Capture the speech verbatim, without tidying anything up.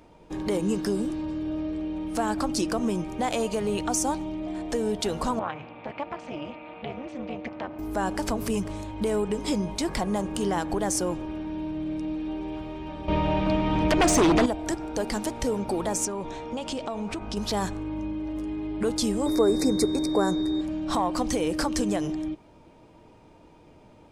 để nghiên cứu. Và không chỉ có mình, Naegeli Oxford, từ trưởng khoa ngoại tới các bác sĩ đến sinh viên thực tập và các phóng viên đều đứng hình trước khả năng kỳ lạ của Dazo. Các bác sĩ đã lập tức tới khám vết thương của Dazo ngay khi ông rút kiếm ra. Đối chiếu với phim chụp X quang, họ không thể không thừa nhận